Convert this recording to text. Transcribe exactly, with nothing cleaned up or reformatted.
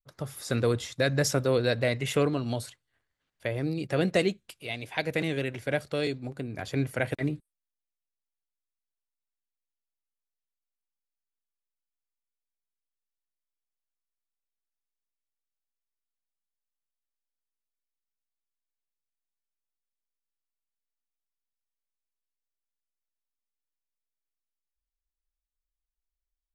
اخطف سندوتش، ده ده سندو... ده, ده دي الشاورما المصري. فاهمني؟ طب انت ليك يعني في حاجه تانية غير الفراخ؟ طيب ممكن عشان الفراخ تاني.